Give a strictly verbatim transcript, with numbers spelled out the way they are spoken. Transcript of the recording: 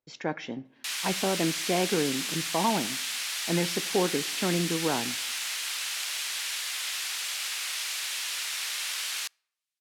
destruction, I saw them staggering and falling, and their supporters turning to run.